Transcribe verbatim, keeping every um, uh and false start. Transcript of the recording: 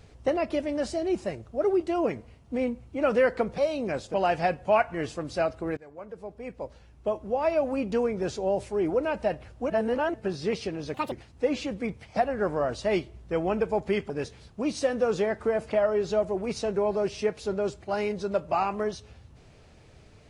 They're not giving us anything. What are we doing? I mean, you know, they're paying us. Well, I've had partners from South Korea. They're wonderful people. But why are we doing this all free? We're not that. We're in a position as a country. They should be competitive of ours. Hey, they're wonderful people. This. We send those aircraft carriers over. We send all those ships and those planes and the bombers.